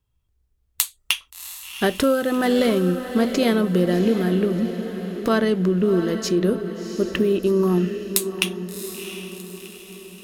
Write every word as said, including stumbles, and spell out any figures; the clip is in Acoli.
Ature maleng ma tyene obedo alum alum pote blue lacido otwi i ngom.